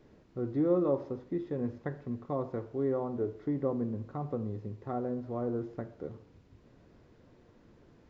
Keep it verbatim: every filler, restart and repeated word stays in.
A duel of succession and spectrum costs have weighed on the three dominant companies in Thailand's wireless sector